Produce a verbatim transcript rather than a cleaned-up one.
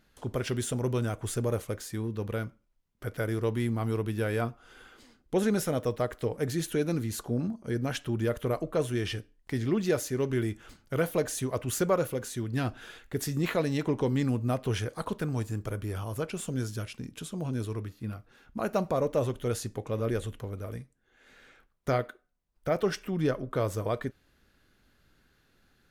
Prečo by som robil nejakú sebareflexiu? Dobre, Peter ju robí, mám ju robiť aj ja. Pozrime sa na to takto. Existuje jeden výskum, jedna štúdia, ktorá ukazuje, že keď ľudia si robili reflexiu a tú sebareflexiu dňa, keď si nechali niekoľko minút na to, že ako ten môj deň prebiehal, za čo som dnes vďačný, čo som mohol dnes urobiť inak. Mali tam pár otázok, ktoré si pokladali a zodpovedali. Tak táto štúdia ukázala, keď